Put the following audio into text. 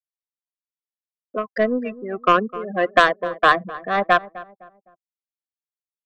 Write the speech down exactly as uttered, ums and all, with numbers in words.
落緊雨要趕住去大埔大雄街搭